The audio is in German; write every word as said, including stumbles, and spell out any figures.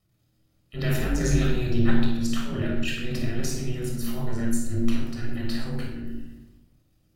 In der Fernsehserie "Die nackte Pistole" spielte er Leslie Nielsens Vorgesetzten Captain Ed Houghton.